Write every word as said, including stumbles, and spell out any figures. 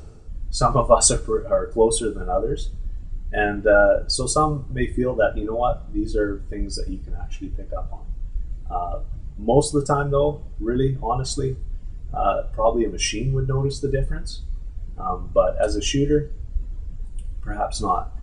Some of us are, are closer than others. And uh, so some may feel that, you know what, these are things that you can actually pick up on. Uh, most of the time though, really, honestly, uh, probably a machine would notice the difference. Um, but as a shooter, perhaps not.